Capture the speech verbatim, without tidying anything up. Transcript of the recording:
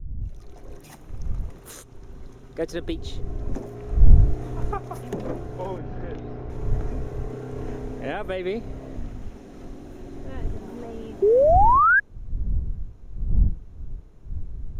Go to the beach. Oh shit. Yeah, baby. That is amazing.